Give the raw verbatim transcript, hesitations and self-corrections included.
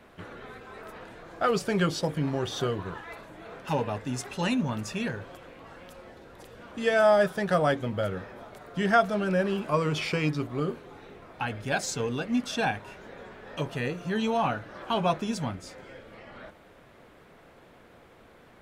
I was thinking of something more sober. How about these plain ones here? Yeah, I think I like them better. Do you have them in any other shades of blue? I guess so. Let me check. Okay, here you are. How about these ones?